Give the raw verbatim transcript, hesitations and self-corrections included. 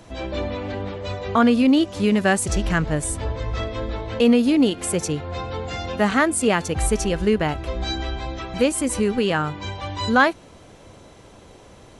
On a unique university campus. In a unique city. The Hanseatic city of Lübeck. This is who we are. Life